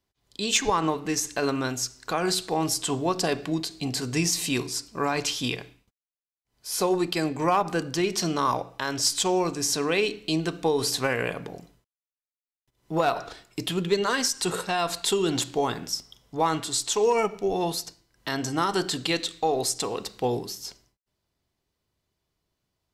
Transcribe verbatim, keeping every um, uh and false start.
Each one of these elements corresponds to what I put into these fields right here. So we can grab the data now and store this array in the post variable. Well, it would be nice to have two endpoints, one to store a post and another to get all stored posts.